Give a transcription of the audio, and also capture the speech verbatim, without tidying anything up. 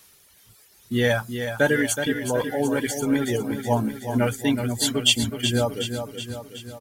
Yeah, yeah. Better if people are already familiar with one and are thinking of switching to the other.